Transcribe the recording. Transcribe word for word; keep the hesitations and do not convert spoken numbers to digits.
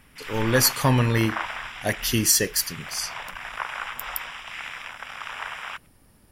or less commonly a key sextant.